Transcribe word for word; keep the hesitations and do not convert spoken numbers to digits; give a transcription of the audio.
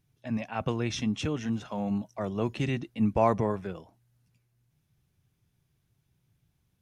and the Appalachian Children's Home are located in Barbourville.